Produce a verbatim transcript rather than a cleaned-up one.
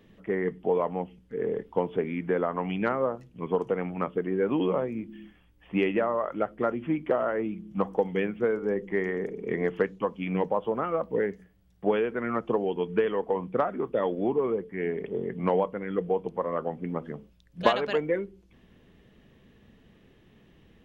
que podamos eh, conseguir de la nominada. Nosotros tenemos una serie de dudas y si ella las clarifica y nos convence de que en efecto aquí no pasó nada, pues puede tener nuestro voto. De lo contrario, te auguro de que eh, no va a tener los votos para la confirmación. Claro, va a depender... Pero...